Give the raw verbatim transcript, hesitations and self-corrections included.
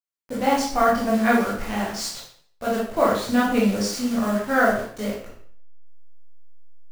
The best part of an hour passed, but of course nothing was seen or heard of Dick.